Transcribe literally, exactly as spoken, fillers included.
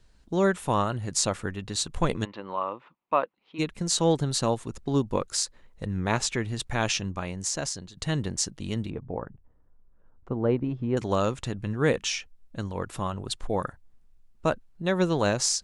Lord Fawn had suffered a disappointment in love, but he had consoled himself with blue books and mastered his passion by incessant attendance at the India board. The lady he had loved had been rich, and Lord Fawn was poor. But nevertheless,